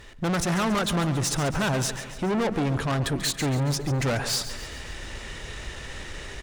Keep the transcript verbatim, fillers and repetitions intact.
No matter how much money this type has, he will not be inclined to extremes in dress.